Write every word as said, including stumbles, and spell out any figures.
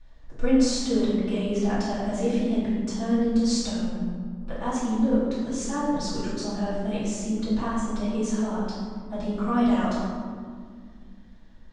The prince stood and gazed at her as if he had been turned into stone, but as he looked, the sadness which was on her face seemed to pass into his heart, and he cried out,